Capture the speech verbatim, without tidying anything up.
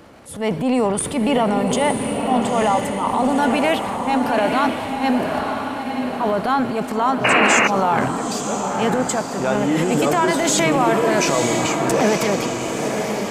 Ve diliyoruz ki bir an önce kontrol altına alınabilir. Hem karadan hem havadan yapılan çalışmalarla. Ya da uçakta. Yani İki tane de şey var. Evet evet.